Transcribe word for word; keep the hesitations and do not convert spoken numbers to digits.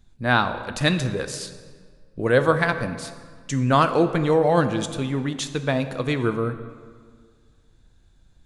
Now, attend to this. Whatever happens, do not open your oranges till you reach the bank of a river